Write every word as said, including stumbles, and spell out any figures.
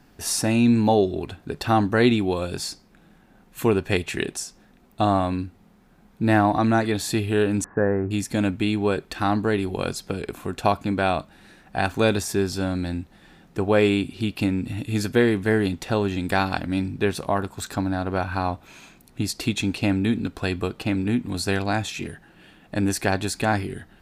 the same mold that Tom Brady was for the Patriots. Um, now, I'm not going to sit here and say he's going to be what Tom Brady was, but if we're talking about athleticism and the way he can, he's a very, very intelligent guy. I mean, there's articles coming out about how he's teaching Cam Newton the playbook. Cam Newton was there last year, and this guy just got here.